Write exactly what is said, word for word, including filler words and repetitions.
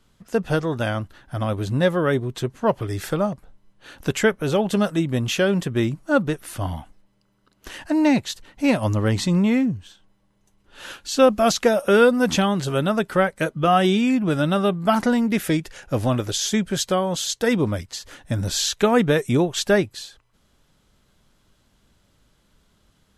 the pedal down, and I was never able to properly fill up. The trip has ultimately been shown to be a bit far. And next, here on the Racing News. Sir Busker earned the chance of another crack at Baaeed with another battling defeat of one of the superstar stablemates in the Sky Bet York Stakes.